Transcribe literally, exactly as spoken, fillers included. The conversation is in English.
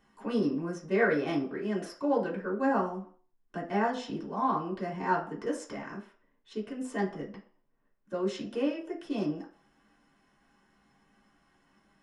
Queen was very angry and scolded her well, but as she longed to have the distaff, she consented, though she gave the king